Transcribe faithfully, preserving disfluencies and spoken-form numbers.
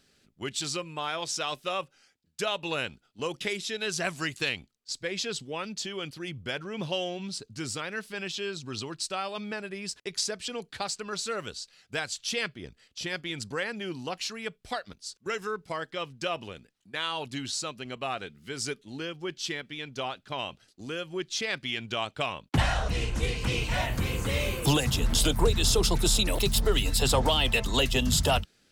which is a mile south of Dublin. Location is everything. Spacious one, two, and three bedroom homes, designer finishes, resort-style amenities, exceptional customer service. That's Champion. Champion's brand new luxury apartments. River Park of Dublin. Now do something about it. Visit live with champion dot com. live with champion dot com. Legends, the greatest social casino experience, has arrived at legends dot com.